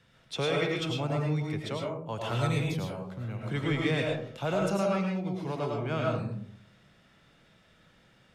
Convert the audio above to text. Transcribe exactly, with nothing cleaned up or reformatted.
저에게도 저만의 행복이 있겠죠? 어, 당연히 있죠. 그럼요. 그리고 이게 다른 사람의 행복을 구하다 보면